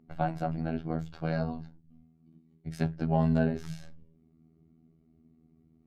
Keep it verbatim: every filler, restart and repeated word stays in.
find something that is worth twelve, except the one that is